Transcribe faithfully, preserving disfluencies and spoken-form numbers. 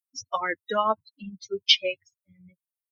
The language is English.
are dubbed into checks and